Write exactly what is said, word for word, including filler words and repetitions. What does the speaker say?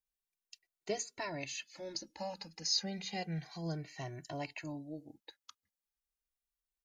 This parish forms a part of the Swineshead and Holland Fen electoral ward.